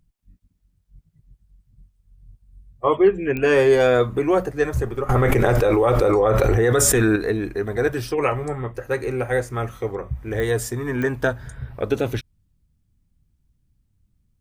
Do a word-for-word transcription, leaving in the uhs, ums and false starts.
اه باذن الله، هي بالوقت هتلاقي نفسك بتروح اماكن اتقل واتقل واتقل. هي بس ال- ال- مجالات الشغل عموما ما بتحتاج الا حاجه اسمها الخبره، اللي هي السنين اللي انت قضيتها في